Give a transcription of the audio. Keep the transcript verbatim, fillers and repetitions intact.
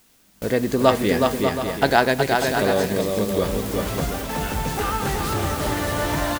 Ready to love ya, agak-agak gitu kalau menurut gua.